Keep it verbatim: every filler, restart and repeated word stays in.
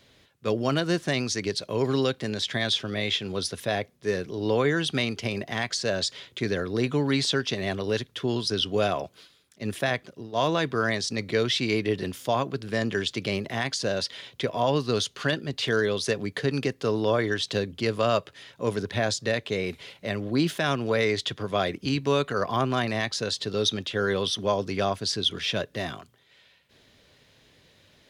But one of the things that gets overlooked in this transformation was the fact that lawyers maintain access to their legal research and analytic tools as well. In fact, law librarians negotiated and fought with vendors to gain access to all of those print materials that we couldn't get the lawyers to give up over the past decade. And we found ways to provide ebook or online access to those materials while the offices were shut down.